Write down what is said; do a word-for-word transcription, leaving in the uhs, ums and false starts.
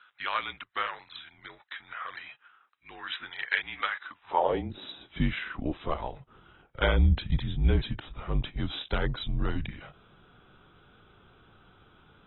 The island abounds in milk and honey, nor is there any lack of vines, fish, or fowl, and it is noted for the hunting of stags and roe deer.